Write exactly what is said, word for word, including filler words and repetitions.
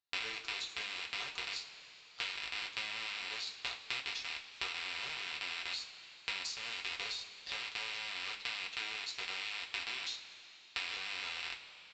very close friend of Michael's. He was a British for many years inside the bus and all the working materials that I produced. And uh,